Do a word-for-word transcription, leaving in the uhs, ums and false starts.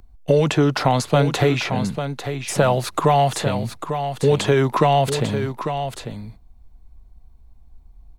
Auto-transplantation, self-grafting, auto-grafting.